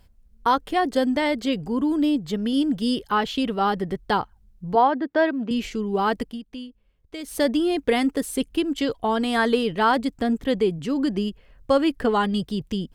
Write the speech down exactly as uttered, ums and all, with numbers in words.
आखेआ जंदा ऐ जे गुरु ने जमीन गी आशीर्वाद दित्ता, बौद्ध धर्म दी शुरुआत कीती ते सदियें परैंत्त सिक्किम च औने आह्‌ले राजतंत्र दे जुग दी भविक्खवाणी कीती।